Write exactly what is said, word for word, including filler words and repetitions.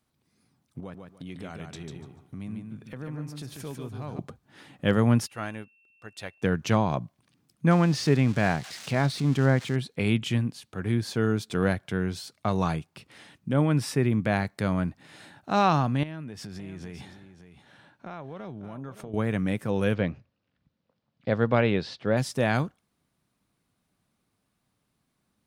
what you gotta do. I mean, everyone's just filled with hope. Everyone's trying to protect their job. No one's sitting back. Casting directors, agents, producers, directors alike. No one's sitting back going, oh man, this is easy. Ah, what a wonderful way to make a living. Everybody is stressed out.